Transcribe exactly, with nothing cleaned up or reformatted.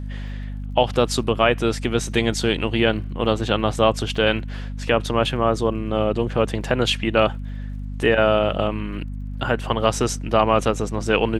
auch dazu bereit ist, gewisse Dinge zu ignorieren oder sich anders darzustellen. Es gab zum Beispiel mal so einen äh, dunkelhäutigen Tennisspieler, der ähm, halt von Rassisten damals, als das noch sehr un